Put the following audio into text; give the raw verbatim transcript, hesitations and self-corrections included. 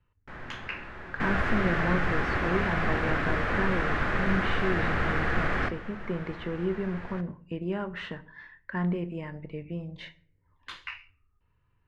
Kassim Moses ow'eihanga rya Bantry n'omushaija ayekwatsireho itendekero ry'eby'emikono erya busha kandi eriyambire bingi.